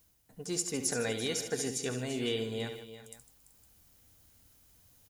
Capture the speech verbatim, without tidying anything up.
Действительно есть позитивные веяния.